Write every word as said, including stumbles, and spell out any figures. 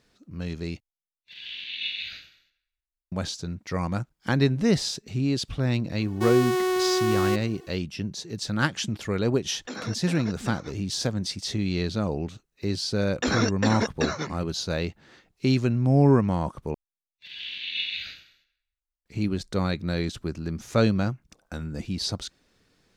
movie, Western drama. And in this, he is playing a rogue C I A agent. It's an action thriller, which, considering the fact that he's seventy-two years old, is uh, pretty remarkable, I would say. Even more remarkable, he was diagnosed with lymphoma, and he subsequently